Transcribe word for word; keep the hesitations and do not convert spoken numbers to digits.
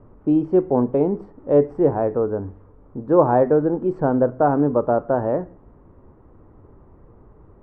P से पोंटेंस, H से hydrogen. जो हाइड्रोजन की सांद्रता हमें बताता है